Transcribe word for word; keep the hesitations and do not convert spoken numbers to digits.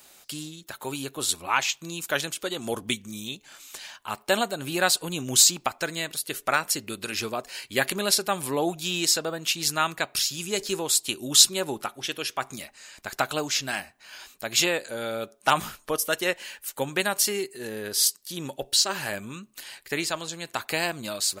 takový jako zvláštní, v každém případě morbidní a tenhle ten výraz oni musí patrně prostě v práci dodržovat. Jakmile se tam vloudí sebemenší známka přívětivosti, úsměvu, tak už je to špatně. Tak takhle už ne. Takže e, tam v podstatě v kombinaci e, s tím obsahem, který samozřejmě také měl své